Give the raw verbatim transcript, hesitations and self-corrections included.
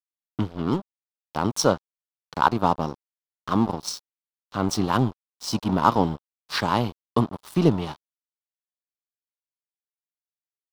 Mhm. Tanzer: Radi Wabal, Ambros, Hansi Lang, Sigi Maron, Schei und noch viele mehr.